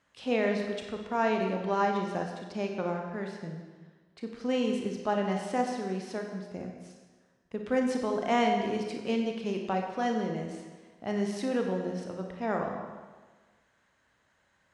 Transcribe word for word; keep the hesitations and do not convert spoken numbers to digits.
cares which propriety obliges us to take of our person. To please is but an accessory circumstance. The principal end is to indicate by cleanliness and the suitableness of apparel.